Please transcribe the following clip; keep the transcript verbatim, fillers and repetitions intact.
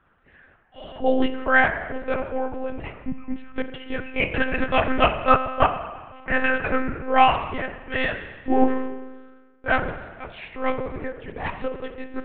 Holy crap, is that a horrible ending to the game? And Ross, yes, man. Woof. That was a struggle to get through that.